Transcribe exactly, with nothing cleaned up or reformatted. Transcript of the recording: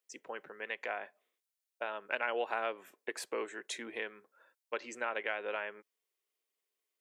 point per minute guy. Um, and I will have exposure to him, but he's not a guy that I'm